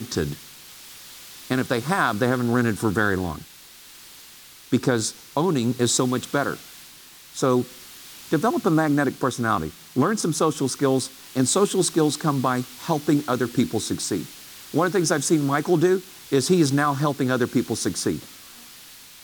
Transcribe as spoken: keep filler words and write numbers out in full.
And if they have, they haven't rented for very long, because owning is so much better. So develop a magnetic personality, learn some social skills, and social skills come by helping other people succeed. One of the things I've seen Michael do is he is now helping other people succeed.